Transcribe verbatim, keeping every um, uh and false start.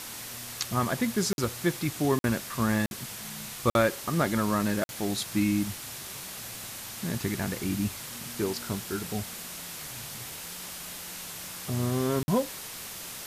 Um, I think this is a fifty-four minute print, but I'm not going to run it at full speed. I'm going to take it down to eighty. It feels comfortable. Um, oh,